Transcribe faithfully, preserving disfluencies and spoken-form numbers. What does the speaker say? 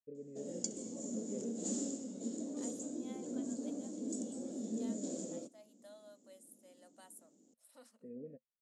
Ay, genial, cuando tengas mi, mi ya mi hashtag y todo, pues te lo paso. De una.